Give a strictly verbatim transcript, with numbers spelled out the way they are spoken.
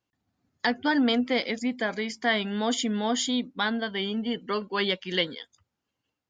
Actualmente es guitarrista en Moshi Moshi, banda de indie rock guayaquileña.